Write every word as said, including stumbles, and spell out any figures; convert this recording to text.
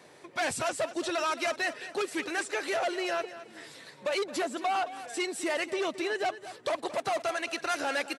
पैसा सब कुछ लगा के आते हैं, कोई फिटनेस का ख्याल नहीं यार। भाई जज्बा सिंसियरिटी होती है ना जब, तो आपको पता होता है मैंने कितना खाना है,